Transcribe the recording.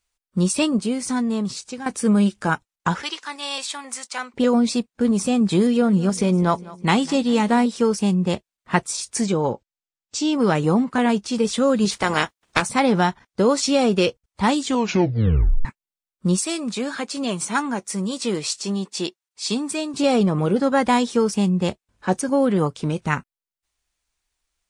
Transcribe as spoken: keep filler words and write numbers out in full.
にせんじゅうさんねんしちがつむいか、アフリカネーションズチャンピオンシップにせんじゅうよん予選のナイジェリア代表戦で初出場。チームはよんからいちで勝利したが、アサレは同試合で退場処分。にせんじゅうはちねんさんがつにじゅうしちにち、親善試合のモルドバ代表戦で初ゴールを決めた。